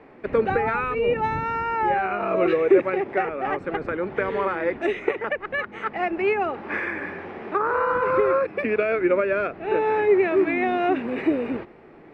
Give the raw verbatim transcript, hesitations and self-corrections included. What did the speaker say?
Esto es un te amo. Diablo, este para el carajo. Se me salió un te amo a la ex. En vivo. Ay, mira, mira para allá. Ay, Dios mío.